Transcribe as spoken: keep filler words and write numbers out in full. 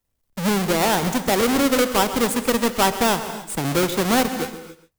நீங்க அஞ்சு தலைமுறைகளை பார்த்து ரசிக்கிறத பார்த்தா சந்தோஷமா இருக்கு.